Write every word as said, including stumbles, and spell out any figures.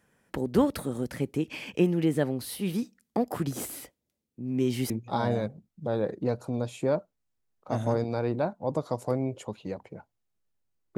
pour d'autres retraités et nous les avons suivis en coulisses. Mais juste... Aynen böyle yakınlaşıyor kafa Aha. oyunlarıyla. O da kafa oyununu çok iyi yapıyor.